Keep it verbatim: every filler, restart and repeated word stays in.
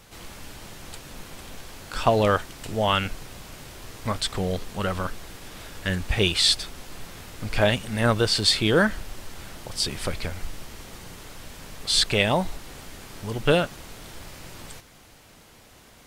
color one. That's cool, whatever. And paste. Okay, now this is here. Let's see if I can scale a little bit.